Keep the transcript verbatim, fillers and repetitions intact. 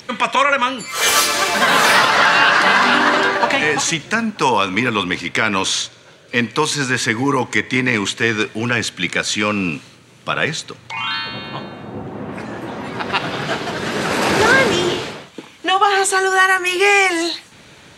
Un pastor alemán. Okay. Eh, si tanto admira a los mexicanos, entonces de seguro que tiene usted una explicación para esto. Dani, ¿no vas a saludar a Miguel?